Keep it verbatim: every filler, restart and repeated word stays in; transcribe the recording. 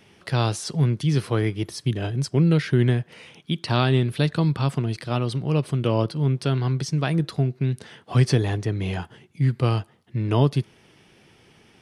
Und diese Folge geht es wieder ins wunderschöne Italien. Vielleicht kommen ein paar von euch gerade aus dem Urlaub von dort und ähm, haben ein bisschen Wein getrunken. Heute lernt ihr mehr über Norditalien.